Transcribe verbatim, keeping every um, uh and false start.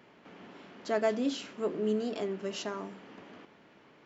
Jagadish Rukmini and Vishal